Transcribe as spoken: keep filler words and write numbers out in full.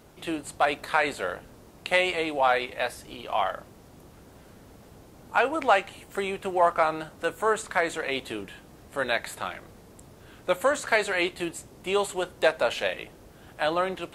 by Kayser, K A Y S E R. I would like for you to work on the first Kayser etude for next time. The first Kayser etude deals with détaché and learning to